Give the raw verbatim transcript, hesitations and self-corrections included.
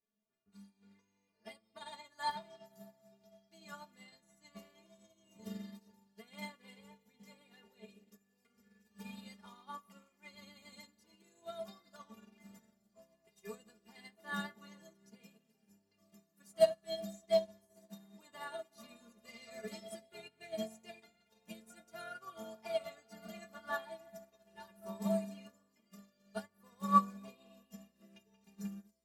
Let my life be your message. Let every day I wait be an offering to you, oh Lord, that you're the path I will take. For step in steps without you there, it's a big mistake. It's a total error to live a life not for you, but for me.